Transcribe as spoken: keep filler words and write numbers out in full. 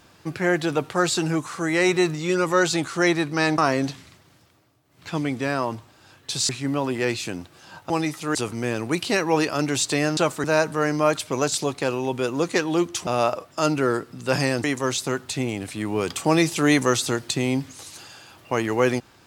compared to the person who created the universe and created mankind, coming down to humiliation. twenty-three of men. We can't really understand suffer that very much, but let's look at it a little bit. Look at Luke uh, under the hand, verse thirteen, if you would. twenty-three, verse thirteen, while you're waiting.